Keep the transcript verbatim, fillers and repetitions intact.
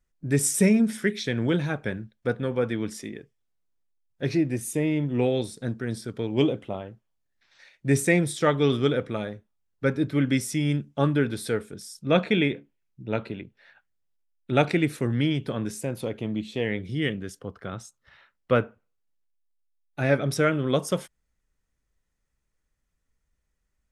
the same friction will happen, but nobody will see it. Actually, the same laws and principles will apply. The same struggles will apply, but it will be seen under the surface. Luckily, luckily, luckily for me to understand, so I can be sharing here in this podcast, but I have, I'm surrounded with lots of